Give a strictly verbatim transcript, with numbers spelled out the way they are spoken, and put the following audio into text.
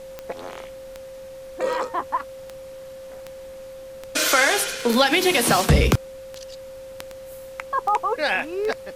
First, let me take a selfie. Oh,